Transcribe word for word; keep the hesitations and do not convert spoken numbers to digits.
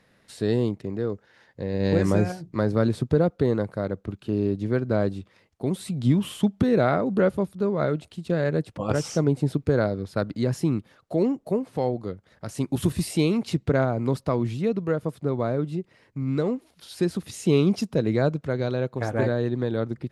Sei, entendeu? É, Pois é. mas, mas vale super a pena, cara, porque de verdade conseguiu superar o Breath of the Wild, que já era, tipo, Nossa. praticamente insuperável, sabe? E assim, com, com folga. Assim, o suficiente pra nostalgia do Breath of the Wild não ser suficiente, tá ligado? Pra galera considerar Caraca. ele melhor do que